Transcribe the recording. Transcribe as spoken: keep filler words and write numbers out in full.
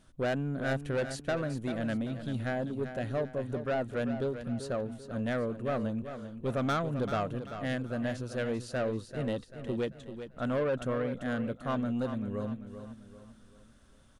When, after expelling the enemy, he had, with the help of the brethren, built himself a narrow dwelling, with a mound about it, and the necessary cells in it, to wit, an oratory and a common living room,